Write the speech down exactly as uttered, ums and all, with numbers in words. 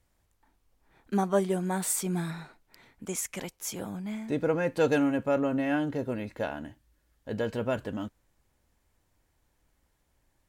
Ma voglio massima discrezione. Ti prometto che non ne parlo neanche con il cane. E d'altra parte manco...